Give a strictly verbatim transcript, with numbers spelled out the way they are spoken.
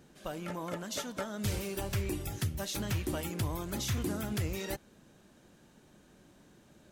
پیمانه شده میروی، تشنه پیمانه شده میروی.